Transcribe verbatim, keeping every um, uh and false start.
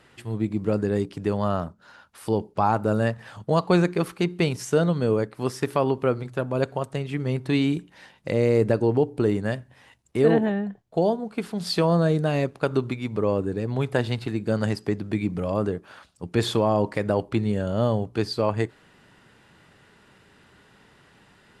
último Big Brother aí que deu uma flopada, né? Uma coisa que eu fiquei pensando, meu, é que você falou pra mim que trabalha com atendimento e é, da Globoplay, né? Eu, Aham. como que funciona aí na época do Big Brother? É muita gente ligando a respeito do Big Brother, o pessoal quer dar opinião, o pessoal